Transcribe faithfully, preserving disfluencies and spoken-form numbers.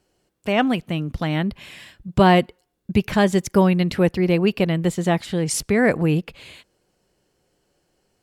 family thing planned, but because it's going into a three-day weekend and this is actually Spirit Week,